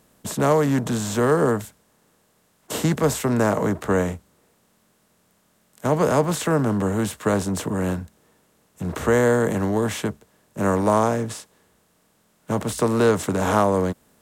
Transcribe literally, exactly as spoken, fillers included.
It's not what you deserve. Keep us from that, we pray. Help, help us to remember whose presence we're in, in prayer, in worship, in our lives. Help us to live for the hallowing